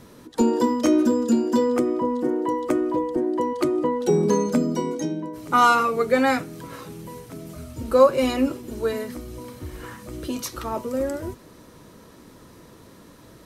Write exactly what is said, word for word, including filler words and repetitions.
Uh, we're gonna go in with peach cobbler.